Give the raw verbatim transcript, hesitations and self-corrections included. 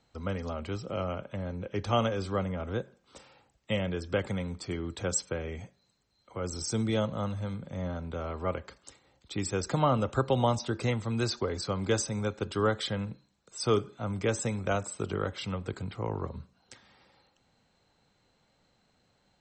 the many lounges, uh, and Etana is running out of it and is beckoning to Tesfaye, who has a symbiont on him, and uh, Ruddock. She says, "Come on, the purple monster came from this way, so I'm guessing that the direction, so I'm guessing that's the direction of the control room."